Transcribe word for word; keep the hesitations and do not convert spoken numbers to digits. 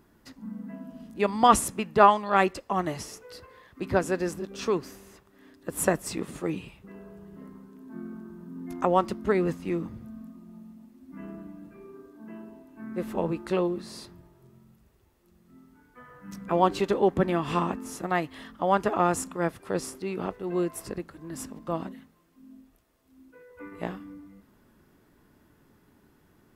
You must be downright honest, because it is the truth that sets you free. I want to pray with you before we close. I want you to open your hearts, and I, I want to ask Rev Chris, do you have the words to the goodness of God? Yeah.